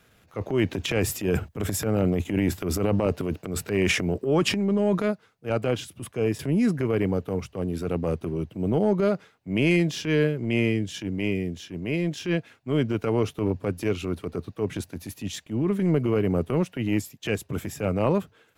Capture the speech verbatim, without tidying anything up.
какой-то части профессиональных юристов зарабатывать по-настоящему очень много, а дальше, спускаясь вниз, говорим о том, что они зарабатывают много, меньше, меньше, меньше, меньше. Ну и для того, чтобы поддерживать вот этот общестатистический уровень, мы говорим о том, что есть часть профессионалов,